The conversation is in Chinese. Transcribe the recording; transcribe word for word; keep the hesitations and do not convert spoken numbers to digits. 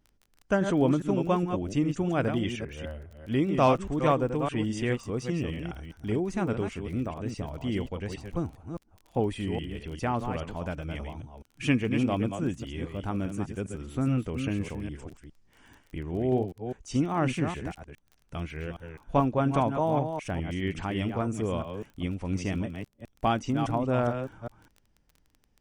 但是我们纵观古今中外的历史，领导除掉的都是一些核心人员，留下的都是领导的小弟或者小混混，后续也就加速了朝代的灭亡，甚至领导们自己和他们自己的子孙都身首异处。比如秦二世时代，当时宦官赵高善于察言观色，迎风献媚，把秦朝的